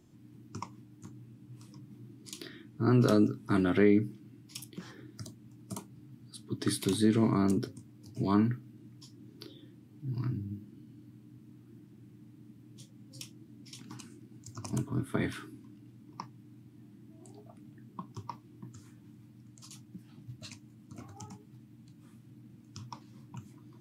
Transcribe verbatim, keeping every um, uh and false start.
and add an array. Let's put this to zero and one. one. one point five.